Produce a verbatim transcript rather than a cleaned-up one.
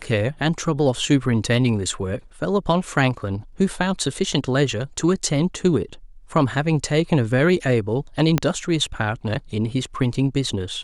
care and trouble of superintending this work fell upon Franklin, who found sufficient leisure to attend to it, from having taken a very able and industrious partner in his printing business.